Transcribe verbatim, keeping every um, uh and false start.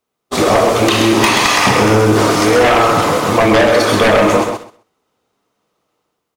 Aber irgendwie äh, sehr, man merkt, dass du da einfach